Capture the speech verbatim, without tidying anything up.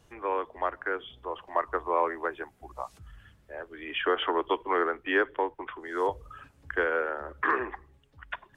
de les comarques de les comarques de l'Alt i Baix Empordà. Eh? Vull dir, això és sobretot una garantia pel consumidor que,